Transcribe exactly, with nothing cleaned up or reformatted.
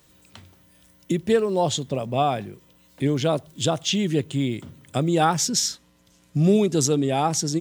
E pelo nosso trabalho, eu já, já tive aqui ameaças, muitas ameaças,